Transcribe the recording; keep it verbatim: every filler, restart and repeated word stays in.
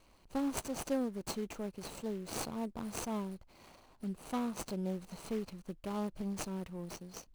Faster still the two troikas flew, side by side, and faster moved the feet of the galloping side horses.